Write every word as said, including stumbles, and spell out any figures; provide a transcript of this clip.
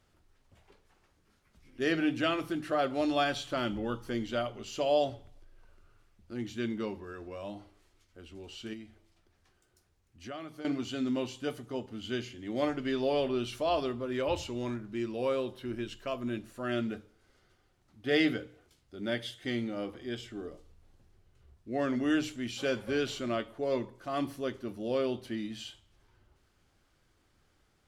David and Jonathan tried one last time to work things out with Saul. Things didn't go very well, as we'll see. Jonathan was in the most difficult position. He wanted to be loyal to his father, but he also wanted to be loyal to his covenant friend David, the next king of Israel. Warren Wiersbe said this, and I quote, "Conflict of loyalties